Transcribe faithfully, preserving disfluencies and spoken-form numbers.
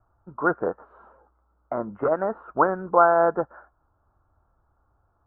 Griffiths and Janice Winblad